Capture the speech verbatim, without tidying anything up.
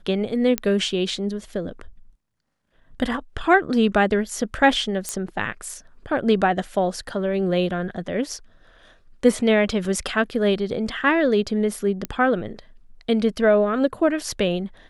in negotiations with Philip, but partly by the suppression of some facts, partly by the false coloring laid on others. This narrative was calculated entirely to mislead the Parliament, and to throw on the court of Spain